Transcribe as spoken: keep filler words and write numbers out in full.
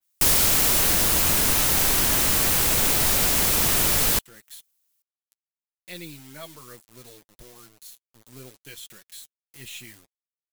districts, any number of little boards, little districts issue